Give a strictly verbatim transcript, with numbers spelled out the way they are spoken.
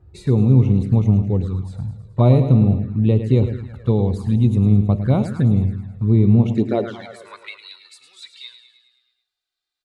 все, мы уже не сможем им пользоваться. Поэтому для тех, кто следит за моими подкастами, вы можете также смотреть